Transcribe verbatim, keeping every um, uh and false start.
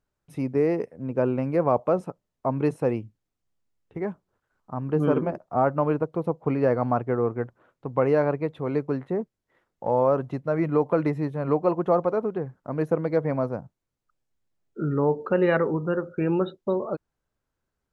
सीधे निकल लेंगे वापस अमृतसर ही। ठीक है। अमृतसर में हम्म। आठ नौ बजे तक तो सब खुल ही जाएगा, मार्केट वार्केट। तो बढ़िया करके छोले कुलचे और जितना भी लोकल डिशेज हैं, लोकल कुछ और पता है तुझे अमृतसर में क्या फेमस है? लोकल यार उधर फेमस तो